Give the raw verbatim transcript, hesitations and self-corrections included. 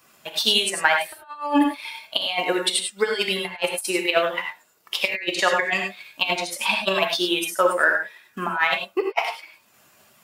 my keys and my phone, and it would just really be nice to be able to carry children and just hang my keys over my neck.